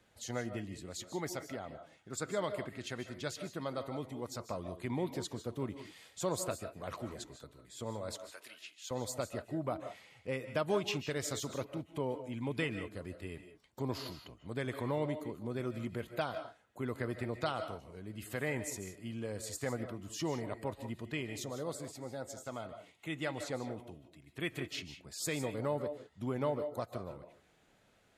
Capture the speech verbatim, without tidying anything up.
nazionali dell'isola. Siccome sappiamo, e lo sappiamo anche perché ci avete già scritto e mandato molti WhatsApp audio, che molti ascoltatori sono stati a Cuba, alcuni ascoltatori, sono ascoltatrici, sono stati a Cuba, eh, da voi ci interessa soprattutto il modello che avete conosciuto, il modello economico, il modello di libertà, quello che avete notato, le differenze, il sistema di produzione, i rapporti di potere, insomma le vostre testimonianze stamane crediamo siano molto utili. tre tre cinque sei nove nove due nove quattro nove